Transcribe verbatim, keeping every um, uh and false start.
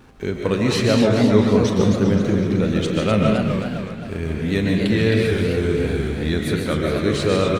Eh, por allí se ha movido constantemente Ucranistanana. Eh, bien en Kiev, eh, bien cerca de Odessa,